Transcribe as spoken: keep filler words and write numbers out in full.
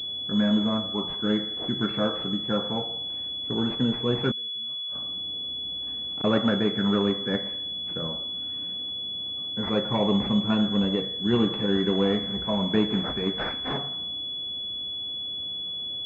from Amazon. Works great, super sharp, so be careful. So we're just going to slice our bacon up. I like my bacon really thick, so as I call them sometimes when I get really carried away, I call them bacon steaks.